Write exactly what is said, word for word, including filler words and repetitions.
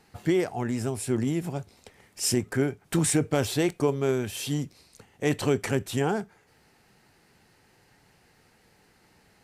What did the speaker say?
Puis, en lisant ce livre, c'est que tout se passait comme si être chrétien